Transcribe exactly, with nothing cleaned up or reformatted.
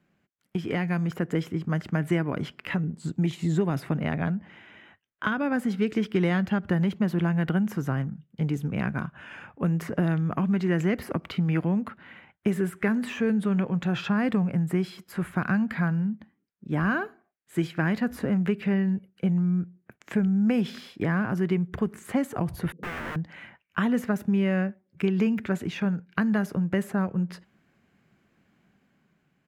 Ich ärgere mich tatsächlich manchmal sehr, boah, ich kann mich sowas von ärgern. Aber was ich wirklich gelernt habe, da nicht mehr so lange drin zu sein in diesem Ärger. Und ähm, auch mit dieser Selbstoptimierung ist es ganz schön, so eine Unterscheidung in sich zu verankern. Ja, sich weiterzuentwickeln in, für mich, ja, also den Prozess auch zu fördern. Alles, was mir gelingt, was ich schon anders und besser und